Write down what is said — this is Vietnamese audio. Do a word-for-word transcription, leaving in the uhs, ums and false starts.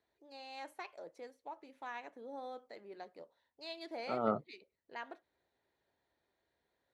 nghe sách ở trên Spotify các thứ hơn, tại vì là, kiểu, nghe như thế mình có Ờ. thể làm bất